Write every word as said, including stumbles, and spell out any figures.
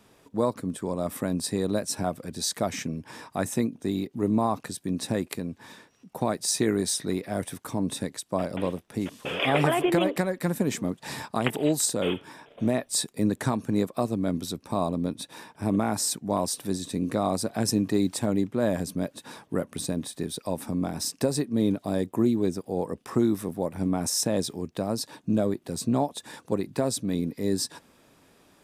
Welcome to all our friends here. Let's have a discussion. I think the remark has been taken quite seriously out of context by a lot of people. I have, well, I can, I, can, I, can I finish a moment? I have also met in the company of other members of Parliament, Hamas, whilst visiting Gaza, as indeed Tony Blair has met representatives of Hamas. Does it mean I agree with or approve of what Hamas says or does? No, it does not. What it does mean is